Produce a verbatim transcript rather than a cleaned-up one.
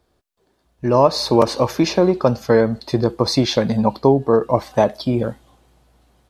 Laws was officially confirmed to the position in October of that year.